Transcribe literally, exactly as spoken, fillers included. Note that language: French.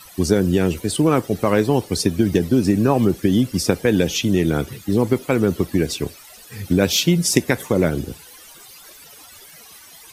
aux Indiens. Je fais souvent la comparaison entre ces deux. Il y a deux énormes pays qui s'appellent la Chine et l'Inde. Ils ont à peu près la même population. La Chine, c'est quatre fois l'Inde.